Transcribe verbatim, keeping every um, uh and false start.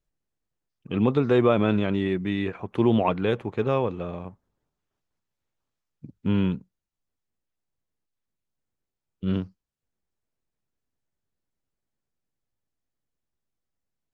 الموديل ده يبقى امان يعني بيحطوا له معادلات وكده ولا؟ امم. امم.